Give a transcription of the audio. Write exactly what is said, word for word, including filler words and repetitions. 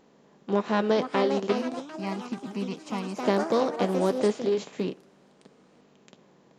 Muhammad Ali Lane, Yan Kit Village Chinese Temple, and Waterloo Street.